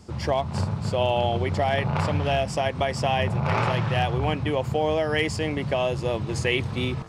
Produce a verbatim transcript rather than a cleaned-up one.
trucks, so we tried some of the side-by-sides and things like that. We wouldn't do a four-wheeler racing because of the safety.